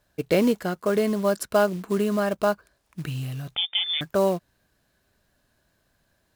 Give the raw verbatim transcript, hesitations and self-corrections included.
टायटॅनिकाकडेन वचपाक बुडी मारपाक भियेलो तरणाटो.